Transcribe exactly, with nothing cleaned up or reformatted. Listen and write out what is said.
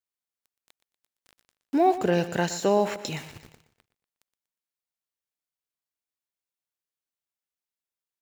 Мокрые кроссовки.